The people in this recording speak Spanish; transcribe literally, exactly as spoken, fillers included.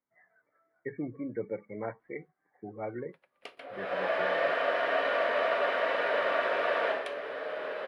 Es un quinto personaje jugable desbloqueado.